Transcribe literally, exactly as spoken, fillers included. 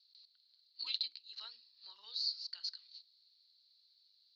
мультик иван мороз сказка.